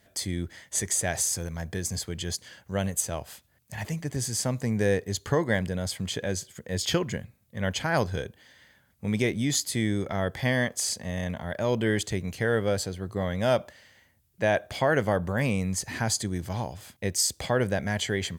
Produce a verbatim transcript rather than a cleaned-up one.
to success so that my business would just run itself. And I think that this is something that is programmed in us from ch- as as children in our childhood. When we get used to our parents and our elders taking care of us as we're growing up, that part of our brains has to evolve. It's part of that maturation